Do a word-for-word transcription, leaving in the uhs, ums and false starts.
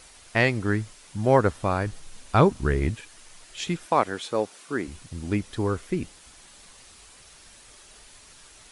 Angry, mortified, outraged, she fought herself free and leaped to her feet.